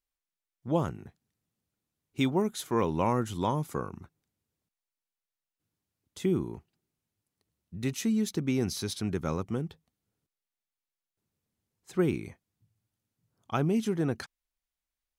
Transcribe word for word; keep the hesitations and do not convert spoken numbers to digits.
one. He works for a large law firm. two. Did she used to be in system development? three. I majored in accounting.